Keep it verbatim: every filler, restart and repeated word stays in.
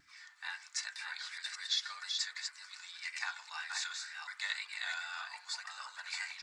and the temperature is very Scottish, so it doesn't really capitalize, so we're getting uh, almost like a little mini